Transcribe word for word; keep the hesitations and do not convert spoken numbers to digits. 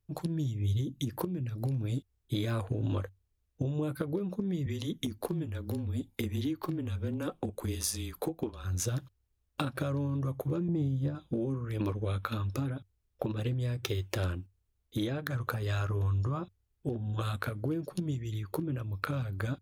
nkumi ibiri ikumi na gumwe yahuumura. Omu mwaka gw'enkumi ibiri ikumi na gumwe ebiri ikumi na bina okwezi kw'okubanza akarondwa kuba meeya w'orurembo rwa Kampala kumara emyaka etaano. Yagaruka yarondwa omu mwaka gw'enkumi ibiri ikumi na mukaaga